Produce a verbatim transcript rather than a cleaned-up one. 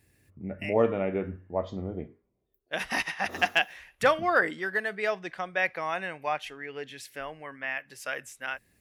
More than I did watching the movie. Don't worry, you're going to be able to come back on and watch a religious film where Matt decides not